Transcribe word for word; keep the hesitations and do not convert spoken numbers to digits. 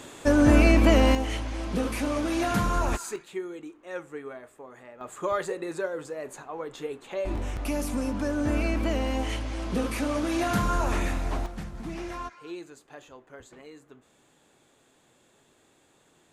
Security everywhere for him. Of course he deserves it. Our J K. Guess we believe it. Look who we are. We are. He is a special person. He is the